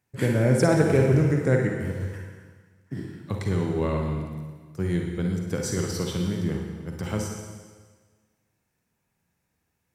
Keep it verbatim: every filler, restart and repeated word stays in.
كان ساعدك يا بدون كنت أكيد. اوكي و طيب بالنسبة لتأثير السوشيال ميديا انت حس